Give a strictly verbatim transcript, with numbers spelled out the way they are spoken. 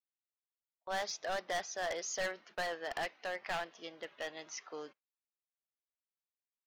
West Odessa is served by the Ector County Independent School District.